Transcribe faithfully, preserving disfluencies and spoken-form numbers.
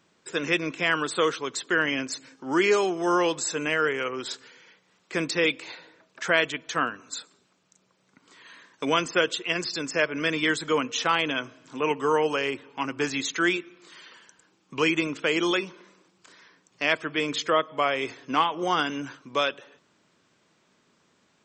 and hidden camera social experience, real world scenarios can take tragic turns. One such instance happened many years ago in China. A little girl lay on a busy street, bleeding fatally, after being struck by not one, but